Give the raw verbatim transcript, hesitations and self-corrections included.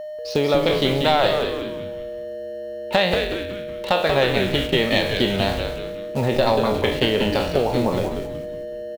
ซื้อแล้วก็ทิ้งได้ให้ถ้าแต่ใดเห็นที่เกมแอบกินนะมันจะเอามันไปเทลงจากโคกให้หมดเลย